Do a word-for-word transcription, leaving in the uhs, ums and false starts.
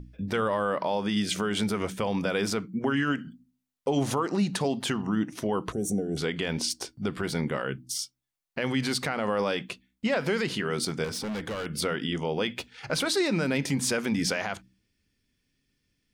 there are all these versions of a film that is a where you're overtly told to root for prisoners against the prison guards. And we just kind of are like, yeah, they're the heroes of this and the guards are evil. Like, especially in the nineteen seventies, I have